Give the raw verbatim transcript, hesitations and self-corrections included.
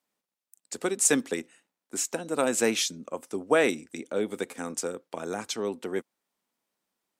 To put it simply, the standardization of the way the over-the-counter bilateral derivative